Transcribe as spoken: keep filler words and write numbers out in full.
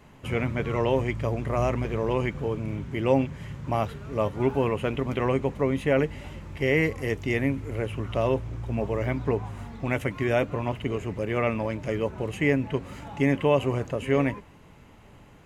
Meteorológicas, un radar meteorológico en Pilón, más los grupos de los centros meteorológicos provinciales que eh, tienen resultados como por ejemplo una efectividad de pronóstico superior al noventa y dos por ciento, tiene todas sus estaciones